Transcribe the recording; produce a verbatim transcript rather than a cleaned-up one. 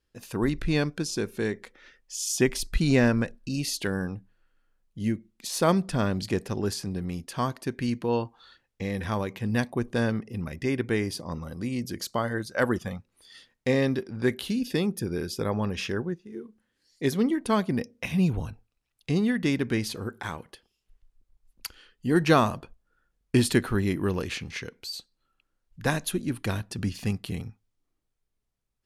three p.m. Pacific, six p.m. Eastern, you sometimes get to listen to me talk to people and how I connect with them in my database, online leads, expires, everything. And the key thing to this that I want to share with you is when you're talking to anyone in your database or out, your job is to create relationships. That's what you've got to be thinking.